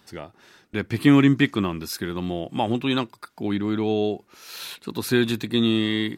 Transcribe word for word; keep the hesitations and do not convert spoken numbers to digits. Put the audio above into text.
がで北京オリンピックなんですけれども、まあ本当になんかこういろいろちょっと政治的に